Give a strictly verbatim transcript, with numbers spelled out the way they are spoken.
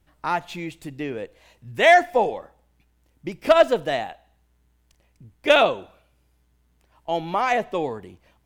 I choose to do it. Therefore, because of that, go on my authority,